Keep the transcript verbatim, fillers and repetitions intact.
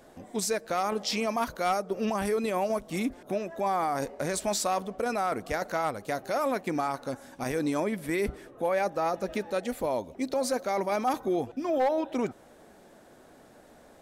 O Zé Carlos tinha marcado uma reunião aqui com, com a responsável do plenário, que é a Carla, que é a Carla que marca a reunião e vê qual é a data que está de folga. Então o Zé Carlos vai e marcou. No outro